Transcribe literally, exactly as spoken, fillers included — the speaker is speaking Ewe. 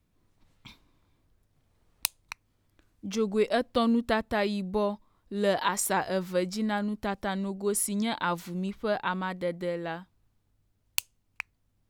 Dzogoe etɔ̃ nutata yibɔ le asa eve dzi na nutata nogo si nye avumi ƒe amadede la.